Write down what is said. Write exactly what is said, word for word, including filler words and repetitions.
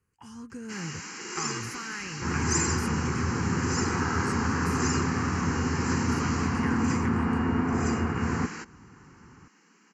All good. Oh, fine. I did something to get